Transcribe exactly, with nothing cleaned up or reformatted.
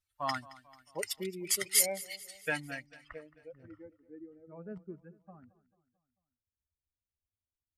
Fine. What speed are you supposed to have? ten meg. ten, is that pretty good for video and everything? No, that's good, that's fine.